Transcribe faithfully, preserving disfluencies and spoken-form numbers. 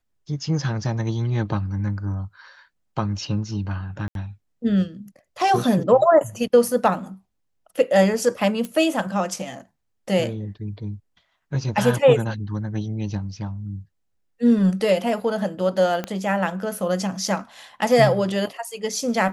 经经常在那个音乐榜的那个榜前几吧，大概。嗯，它有很多 其实 O S T 都是榜非呃，就是排名非常靠前。对，对对对，而且他还而且它也获得了很多那个音乐奖项。嗯嗯，对，他也获得很多的最佳男歌手的奖项，而且我嗯觉得他是一个性价